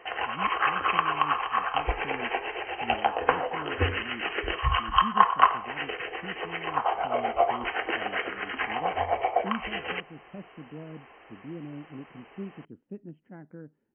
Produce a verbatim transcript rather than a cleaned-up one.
Test the blood, the D N A, and it can sync with your fitness tracker,